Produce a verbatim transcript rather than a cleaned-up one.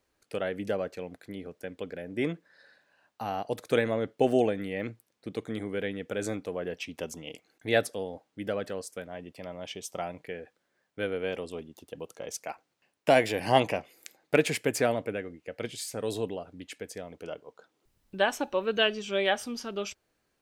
ktorá je vydavateľom kníh od Temple Grandin a od ktorej máme povolenie túto knihu verejne prezentovať a čítať z nej. Viac o vydavateľstve nájdete na našej stránke w w w bodka rozvoj dieťaťa bodka es ka. Takže Hanka, prečo špeciálna pedagogika? Prečo si sa rozhodla byť špeciálny pedagóg? Dá sa povedať, že ja som sa do